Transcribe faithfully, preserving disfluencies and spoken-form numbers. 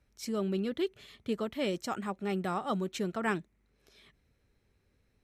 trường mình yêu thích thì có thể chọn học ngành đó ở một trường cao đẳng.